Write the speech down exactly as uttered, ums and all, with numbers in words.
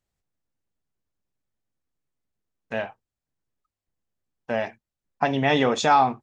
对对，它里面有像